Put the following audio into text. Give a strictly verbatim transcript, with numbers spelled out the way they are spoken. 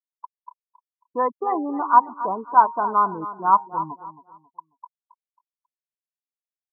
Kyerɛkyerɛni no ahyehyɛ nkrataa no ama asuafo no.